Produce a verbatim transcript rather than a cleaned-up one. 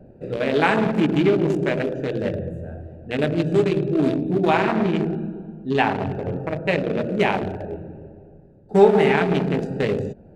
è l'antivirus per eccellenza, nella misura in cui tu ami l'altro, il fratello, gli altri, come ami te stesso.